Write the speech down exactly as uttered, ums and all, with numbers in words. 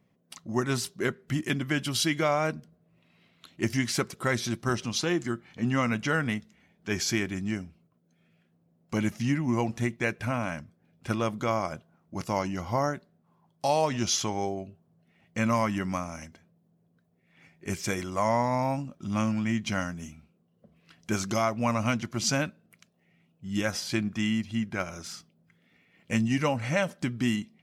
Where does individuals see God? If you accept Christ as your personal Savior and you're on a journey, they see it in you. But if you don't take that time to love God with all your heart, all your soul, and all your mind, it's a long, lonely journey. Does God want one hundred percent? Yes, indeed, he does. And you don't have to be